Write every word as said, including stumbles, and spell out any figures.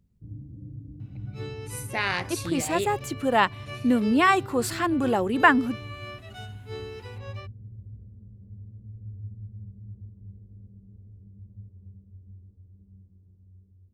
बे फैसा जाथिफोरा नोंनि आयखौ सानबोलावरि बांहोदों।